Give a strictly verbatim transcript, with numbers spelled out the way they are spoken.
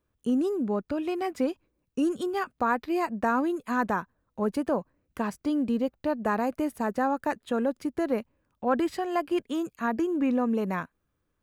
ᱤᱧᱤᱧ ᱵᱚᱛᱚᱨ ᱞᱮᱱᱟ ᱡᱮ ᱤᱧ ᱤᱧᱟᱹᱜ ᱯᱟᱴᱷ ᱨᱮᱭᱟᱜ ᱫᱟᱣ ᱤᱧ ᱟᱫᱼᱟ ᱚᱡᱮᱫᱚ ᱠᱟᱥᱴᱤᱝ ᱰᱤᱨᱮᱠᱴᱚᱨ ᱫᱟᱨᱟᱭᱛᱮ ᱥᱟᱡᱟᱣ ᱟᱠᱟᱫ ᱪᱚᱞᱚᱛ ᱪᱤᱛᱟᱹᱨ ᱨᱮ ᱚᱰᱤᱥᱚᱱ ᱞᱟᱹᱜᱤᱫ ᱤᱧ ᱟᱹᱰᱤᱧ ᱵᱤᱞᱚᱢ ᱞᱮᱱᱟ ᱾